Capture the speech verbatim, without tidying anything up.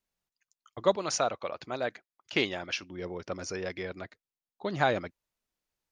A gabonaszárak alatt meleg, kényelmes udúja volt a mezeiegérnek, konyhája meg